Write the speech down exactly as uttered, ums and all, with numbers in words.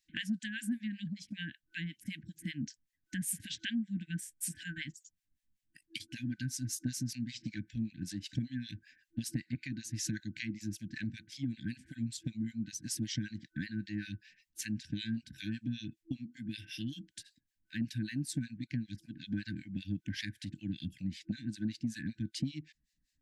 Also da sind wir noch nicht mal bei zehn Prozent, dass es verstanden wurde, was das heißt. Ich glaube, das ist, das ist ein wichtiger Punkt. Also ich komme ja aus der Ecke, dass ich sage, okay, dieses mit Empathie und Einfühlungsvermögen, das ist wahrscheinlich einer der zentralen Treiber, um überhaupt ein Talent zu entwickeln, was Mitarbeiter überhaupt beschäftigt oder auch nicht. Ne? Also wenn ich diese Empathie